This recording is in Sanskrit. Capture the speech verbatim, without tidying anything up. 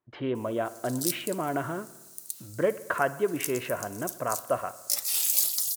ध्ये मया अन्विष्यमाणः ब्रेड् खाद्यविशेषः न प्राप्तः।